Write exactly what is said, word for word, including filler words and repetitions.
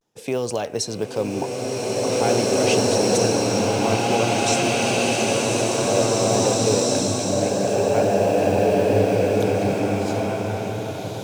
It feels like this has become highly pressured to the extent that my floor has to sleep.